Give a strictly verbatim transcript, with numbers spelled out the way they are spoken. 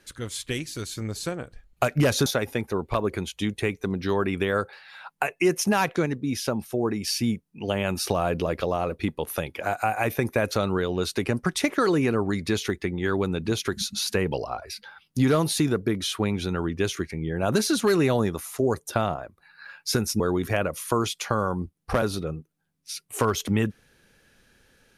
of stasis in the Senate. Uh, yes, I think the Republicans do take the majority there. Uh, it's not going to be some forty-seat landslide like a lot of people think. I, I think that's unrealistic, and particularly in a redistricting year when the districts stabilize. You don't see the big swings in a redistricting year. Now, this is really only the fourth time since where we've had a first-term president's first mid